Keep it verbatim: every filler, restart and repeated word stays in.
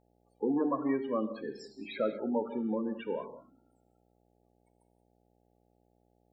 Und wir machen jetzt mal einen Test. Ich schalte um auf den Monitor.